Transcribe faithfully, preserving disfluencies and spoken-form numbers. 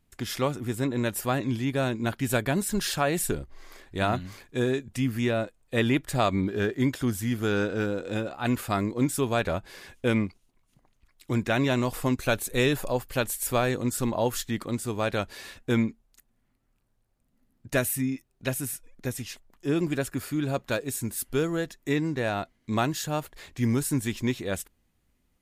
geschlossen, wir sind in der zweiten Liga nach dieser ganzen Scheiße, ja, mhm. äh, die wir erlebt haben, äh, inklusive äh, äh, Anfang und so weiter. Ähm, und dann ja noch von Platz elf auf Platz zwei und zum Aufstieg und so weiter. Ähm, dass sie, dass es, dass ich irgendwie das Gefühl habe, da ist ein Spirit in der Mannschaft, die müssen sich nicht erst